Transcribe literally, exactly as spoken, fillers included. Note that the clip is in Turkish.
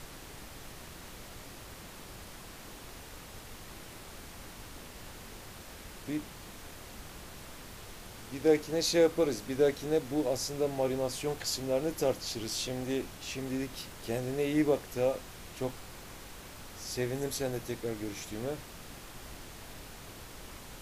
Bir, bir dahakine şey yaparız. Bir dahakine bu aslında marinasyon kısımlarını tartışırız. Şimdi şimdilik kendine iyi bak da, çok sevindim seninle tekrar görüştüğüme.